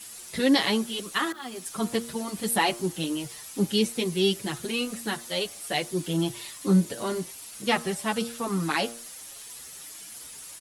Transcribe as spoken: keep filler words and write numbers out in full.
Töne eingeben, ah, jetzt kommt der Ton für Seitengänge und gehst den Weg nach links, nach rechts, Seitengänge. Und, und ja, das habe ich vom Mike